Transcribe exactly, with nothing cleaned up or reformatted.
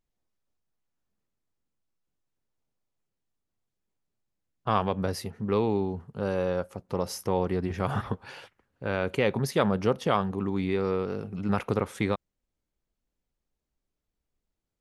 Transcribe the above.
Ah, vabbè, sì, Blow eh, ha fatto la storia, diciamo. Eh, che è, come si chiama? George Young, lui, eh, il narcotrafficante.